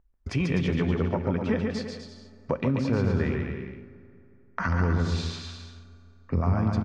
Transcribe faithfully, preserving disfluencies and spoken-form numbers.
teenager with a popular kid. But internally, I was blind.